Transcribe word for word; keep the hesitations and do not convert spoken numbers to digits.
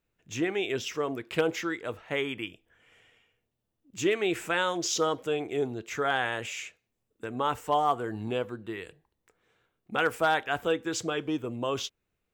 Jimmy is from the country of Haiti. Jimmy found something in the trash that my father never did. Matter of fact, I think this may be the most